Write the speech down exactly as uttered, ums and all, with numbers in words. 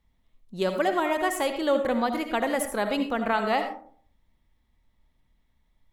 எவ்வளவு அழகா சைக்கிள் ஓட்டுற மாதிரி கடலை ஸ்க்ரப்பிங் பண்றாங்க.